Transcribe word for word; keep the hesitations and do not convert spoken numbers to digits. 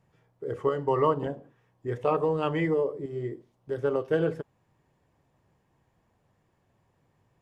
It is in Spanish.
eh, fue en Bolonia, y estaba con un amigo y desde el hotel él se